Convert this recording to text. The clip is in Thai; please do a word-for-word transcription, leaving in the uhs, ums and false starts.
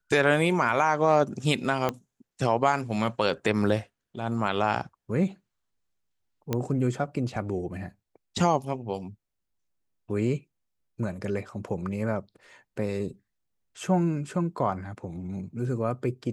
แต่ตอนนี้หมาล่าก็ฮิตนะครับแถวบ้านผมมาเปิดเต็มเลยร้านหมาล่าเฮ้ยโอ้คุณยูชอบกินชาบูไหมฮะชอบครับผมอุ้ยเหมือนกันเลยของผมนี้แบบไปช่วงช่วงก่อนครับผมรู้สึกว่าไปกิน